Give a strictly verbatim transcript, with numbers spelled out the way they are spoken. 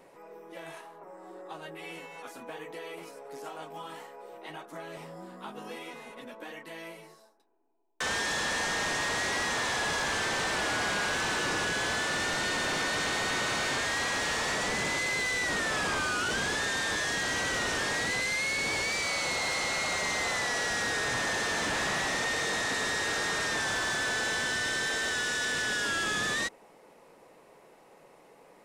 Yeah, all I need are some better days, cause all I want, and I pray, I believe in the better days.